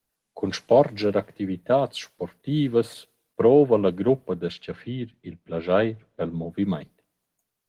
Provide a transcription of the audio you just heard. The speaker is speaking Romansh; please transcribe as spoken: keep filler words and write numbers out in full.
Cun spordscher activitads sportivas prouva la gruppa da S-Chafir il plaschair pel movimaint.